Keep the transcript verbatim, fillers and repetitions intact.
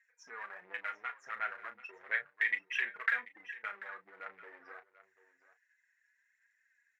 nella nazionale maggiore per il centrocampista neozelandese.